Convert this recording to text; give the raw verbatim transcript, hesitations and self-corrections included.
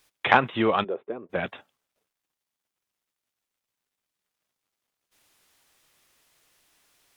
Can't you understand that?